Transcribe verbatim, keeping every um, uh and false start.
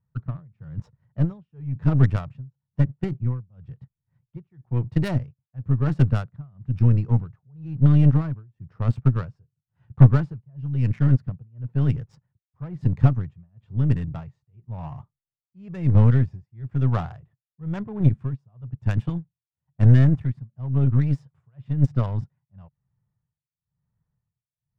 for car insurance, and they'll show you coverage options that fit your budget. Get your quote today at Progressive dot com to join the over twenty-eight million drivers who trust Progressive. Progressive Casualty Insurance Company and Affiliates. Price and coverage match limited by state law. eBay Motors is here for the ride. Remember when you first saw the potential? And then through some elbow grease, fresh installs,